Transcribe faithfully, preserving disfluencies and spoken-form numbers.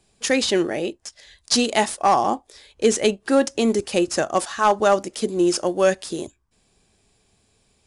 filtration rate, G F R, is a good indicator of how well the kidneys are working.